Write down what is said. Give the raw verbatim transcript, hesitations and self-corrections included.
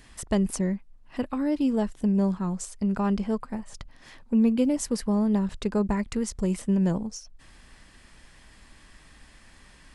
Spencer had already left the mill house and gone to Hillcrest when McGinnis was well enough to go back to his place in the mills.